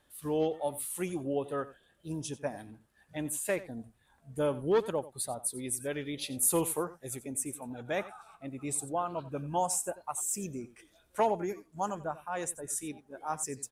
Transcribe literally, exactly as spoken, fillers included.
flow of free water in Japan. And second, the water of Kusatsu is very rich in sulfur, as you can see from my back, and it is one of the most acidic, probably one of the highest acid, acid